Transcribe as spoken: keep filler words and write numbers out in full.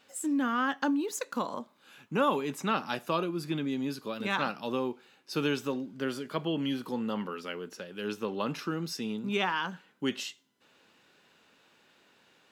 It's not a musical. No, it's not. I thought it was going to be a musical, and yeah. it's not. Although, so there's the there's a couple of musical numbers, I would say. There's the lunchroom scene. Yeah. Which